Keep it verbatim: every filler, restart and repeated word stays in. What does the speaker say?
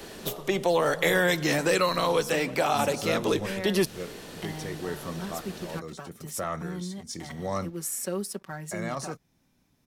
People are arrogant. They don't know what they got. I can't believe. Did you? Big takeaway from talking to all those different founders in season one. It was so surprising. And I also.